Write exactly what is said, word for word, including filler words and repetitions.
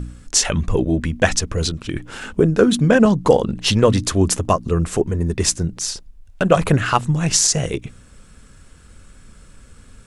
temper will be better presently. When those men are gone," she nodded towards the butler and footmen in the distance, "and I can have my say."